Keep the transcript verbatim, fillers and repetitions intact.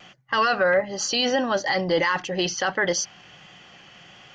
However, his season was ended after he suffered a